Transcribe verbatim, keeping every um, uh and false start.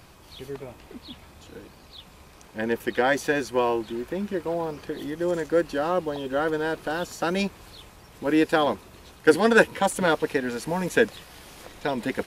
Get her done. That's right. And if the guy says, well, do you think you're going to, you're doing a good job when you're driving that fast, Sonny? What do you tell him? Because one of the custom applicators this morning said, tell him take a